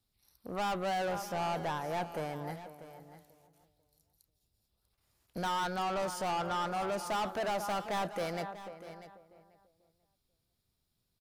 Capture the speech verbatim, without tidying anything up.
Vabbè, lo so, dai, attende. No, non lo so, no, non lo so, però so che attende.